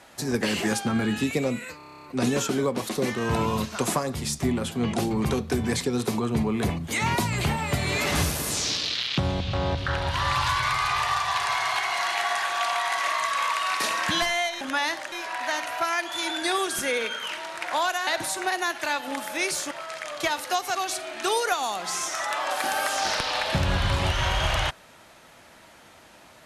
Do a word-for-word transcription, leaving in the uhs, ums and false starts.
Στη δεκαετία στην Αμερική και να, να νιώσω λίγο από αυτό το, το funky στυλ, ας πούμε, που τότε διασκέδαζε τον κόσμο πολύ. That funky music. Ώρα έψουμε να τραγουδήσουμε και αυτό θα είναι Ντούρος.